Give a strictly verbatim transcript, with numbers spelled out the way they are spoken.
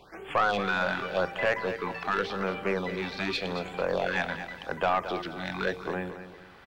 find a, a technical person as being a musician, let's say I had a, a doctor's degree in electrical engineering.